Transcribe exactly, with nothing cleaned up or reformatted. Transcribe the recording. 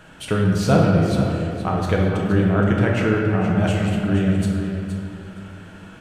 During the seventies, I was getting a degree in architecture, a master's degree in